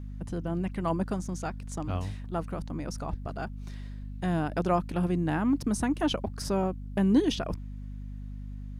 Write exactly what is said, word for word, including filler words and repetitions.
tiden. Necronomicon som sagt, som ja. Lovecraft var med och skapade. Uh, ja, Dracula har vi nämnt, men sen kanske också en ny shout